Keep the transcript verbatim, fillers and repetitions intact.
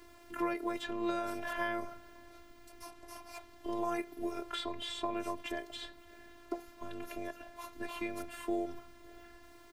Great way to learn how light works on solid objects by looking at the human form